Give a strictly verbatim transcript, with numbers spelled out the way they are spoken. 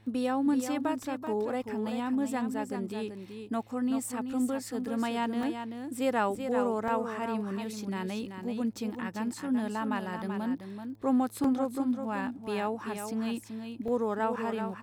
बेयाव मोनसे बाथ्राखौ रायखांनाया मोजां जागोनदि नखरनि साफ्रोमबो सोद्रोमायानो जेराव बर' राव हारिमु नेवसिनानै गुबुनथिं आगान सुरनो लामा लादोंमोन, प्रम'द चन्द्र ब्रह्मआ बेयाव हारसिङै बर' राव हारिमुखौ